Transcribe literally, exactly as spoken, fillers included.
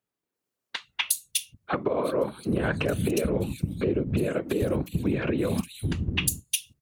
Aboro nyaka ki abiro bedo pyera abiro wiye aryo